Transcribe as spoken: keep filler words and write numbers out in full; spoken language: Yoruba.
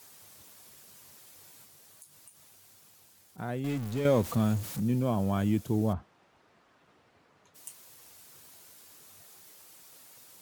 Ayé jẹ́ ọ̀kan nínú àwọn ayé tó wà.